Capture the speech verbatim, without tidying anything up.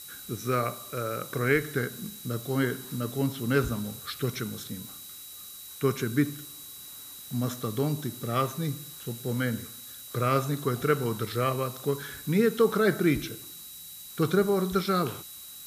za projekte na koje na koncu ne znamo što ćemo s njima. To će biti mastodonti prazni, po meni, prazni koje treba održavati. Nije to kraj priče, to treba održavati.